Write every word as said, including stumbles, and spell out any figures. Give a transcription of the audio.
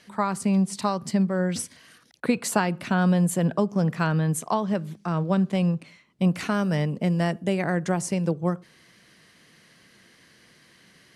crossings, Tall Timbers, Creekside Commons, and Oakland Commons all have uh, one thing in common, in that they are addressing the work